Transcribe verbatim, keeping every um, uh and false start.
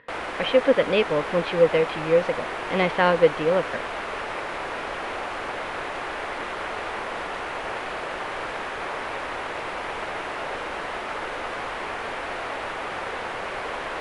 Our ship was at Naples when she was there two years ago, and I saw a good deal of her.